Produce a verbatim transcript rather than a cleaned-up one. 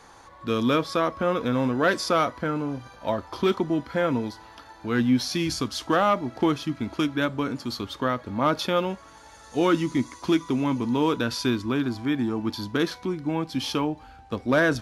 the left side panel, and on the right side panel are clickable panels where you see subscribe. Of course, you can click that button to subscribe to my channel, or you can click the one below it that says latest video, which is basically going to show the last